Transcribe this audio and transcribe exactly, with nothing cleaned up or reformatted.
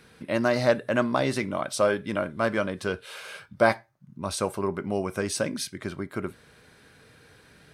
And they had an amazing night. So, you know, maybe I need to back myself a little bit more with these things because we could have